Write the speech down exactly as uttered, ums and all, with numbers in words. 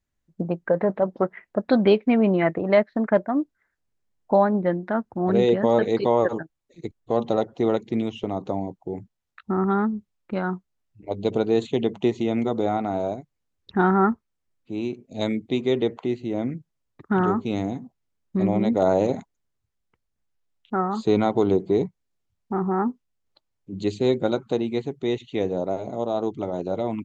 दिक्कत है तब को- तब तो देखने भी नहीं आते, इलेक्शन खत्म, कौन जनता कौन अरे एक क्या और सब एक चीज और खत्म। एक और तड़कती भड़कती न्यूज़ सुनाता हूँ आपको। हाँ हाँ। क्या? मध्य प्रदेश के डिप्टी सीएम का बयान आया है हाँ हाँ। कि एमपी के डिप्टी सीएम जो हाँ। कि हैं, हम्म उन्होंने हम्म। कहा है हाँ सेना को लेके, हाँ। हाँ जिसे गलत तरीके से पेश किया जा रहा है और आरोप लगाया जा रहा है